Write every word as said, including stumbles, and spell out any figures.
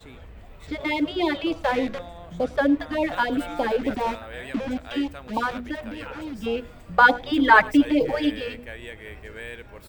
चनैनी आली साइड बसंतगढ़ आली साइड दा मानसर दी होई गे बाकी लाटी ते होई गे